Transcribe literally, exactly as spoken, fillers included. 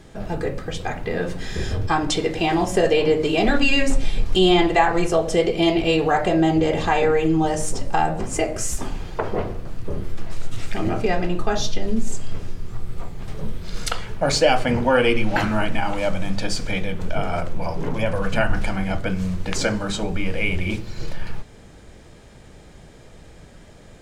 a good perspective um, to the panel. So they did the interviews, and that resulted in a recommended hiring list of six. I don't know if you have any questions. Our staffing, we're at eighty-one right now. We haven't anticipated, uh, well, we have a retirement coming up in December, so we'll be at eighty.